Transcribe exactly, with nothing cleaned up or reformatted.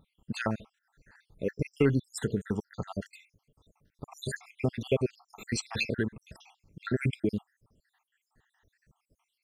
da è piccolo di questo che devo fare. Ma se non mi chiede di fare le mie